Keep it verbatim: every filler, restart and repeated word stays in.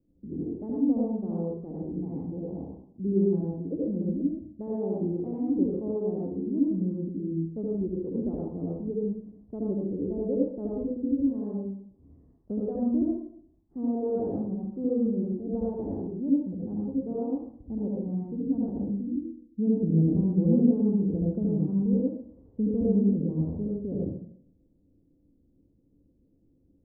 Tánh môn vào chạy nạn bộ, điều mà chỉ ít người biết. Đây là dự án được coi là để giúp người Việt phân biệt chủng tộc đầu tiên trong lịch sử Tây Đức sau Thế chiến thứ hai. Ở trong nước, hai lao động nhạc cương người Cuba đã bị giết một năm trước đó, năm một nghìn chín trăm bảy mươi chín. Nhân kỷ niệm năm bốn mươi năm vụ tấn công ở Hamburg, chúng tôi muốn kể lại câu chuyện